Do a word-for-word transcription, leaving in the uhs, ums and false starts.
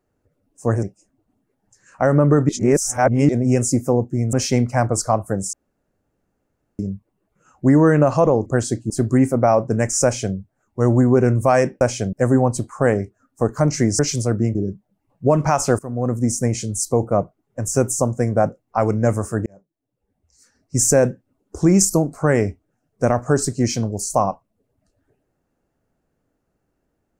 for his. I remember B J S had me in E N C Philippines, a Shame campus conference. We were in a huddle persecute to brief about the next session, where we would invite session everyone to pray for countries Christians are being hated. One pastor from one of these nations spoke up and said something that I would never forget. He said, "Please don't pray that our persecution will stop.